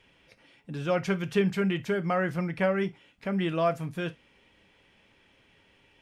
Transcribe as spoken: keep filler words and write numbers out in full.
It is I, Trevor Tim, Trinity Trev Murray from the Curry, coming to you live from First